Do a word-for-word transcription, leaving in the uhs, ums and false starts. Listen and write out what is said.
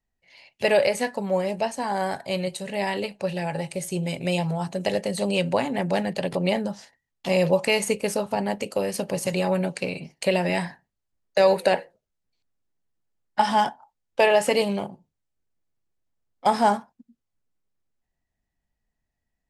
Pero esa como es basada en hechos reales, pues la verdad es que sí me, me llamó bastante la atención y es buena, es buena, te recomiendo. Eh, vos que decís que sos fanático de eso, pues sería bueno que, que la veas. Te va a gustar. Ajá, pero la serie no. Ajá.